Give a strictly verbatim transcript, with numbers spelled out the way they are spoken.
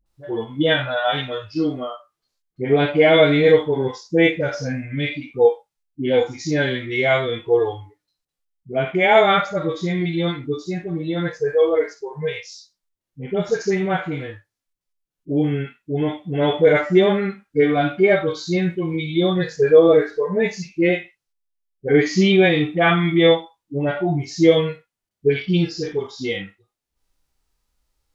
colombiana, Ayman Juma, que blanqueaba dinero por los Zetas en México y la oficina del enviado en Colombia. Blanqueaba hasta doscientos millones de dólares por mes. Entonces se imaginen un, uno, una operación que blanquea doscientos millones de dólares por mes y que recibe en cambio una comisión del quince por ciento.